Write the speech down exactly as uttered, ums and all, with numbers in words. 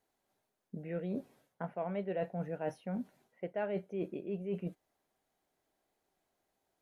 Bury, informé de la conjuration, fait arrêter et exécuter